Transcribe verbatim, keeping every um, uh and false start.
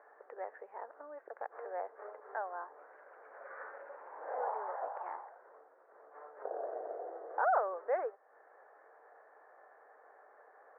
What do we actually have? Oh, we forgot to rest. Oh, well. We'll do what we can. Oh, very